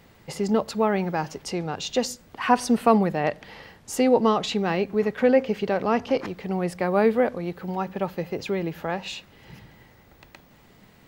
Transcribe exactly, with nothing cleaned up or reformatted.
This is not to worrying about it too much, just have some fun with it. See what marks you make. With acrylic, if you don't like it, you can always go over it, or you can wipe it off if it's really fresh.